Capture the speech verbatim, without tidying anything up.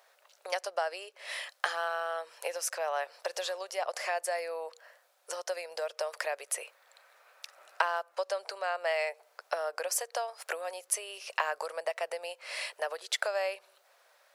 Mňa to baví a je to skvelé, pretože ľudia odchádzajú s hotovým dortom v krabici. A potom tu máme Grosseto v Prúhonicích a Gourmet Academy na Vodičkovej.